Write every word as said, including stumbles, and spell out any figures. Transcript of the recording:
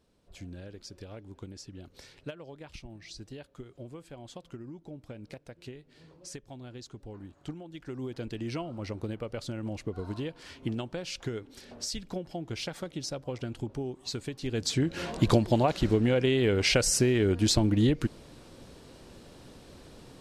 tunnels, et cetera, que vous connaissez bien. Là, le regard change, c'est-à-dire qu'on veut faire en sorte que le loup comprenne qu'attaquer, c'est prendre un risque pour lui. Tout le monde dit que le loup est intelligent, moi j'en connais pas personnellement, je peux pas vous dire. Il n'empêche que s'il comprend que chaque fois qu'il s'approche d'un troupeau, il se fait tirer dessus, il comprendra qu'il vaut mieux aller chasser du sanglier plutôt